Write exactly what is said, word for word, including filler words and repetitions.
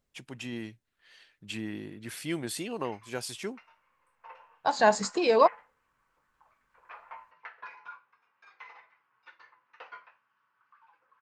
tipo de, de, de filme, assim, ou não? Você já assistiu? Nossa, já assisti? Eu gosto.